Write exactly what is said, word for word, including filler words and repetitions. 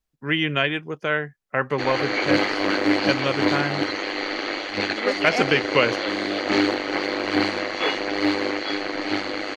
reunited with our, our beloved pet at another time? That's a big question.